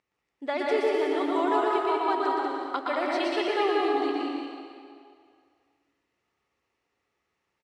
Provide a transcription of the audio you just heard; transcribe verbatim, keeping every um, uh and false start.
దయచేసి నన్ను గోడౌన్కి పంపొద్దు. అక్కడ చీకటిగా ఉంటుంది.